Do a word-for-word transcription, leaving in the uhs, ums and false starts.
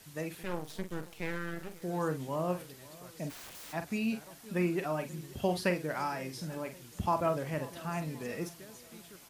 they feel super cared for and loved and happy. They uh, like pulsate their eyes and they like pop out of their head a tiny bit. It's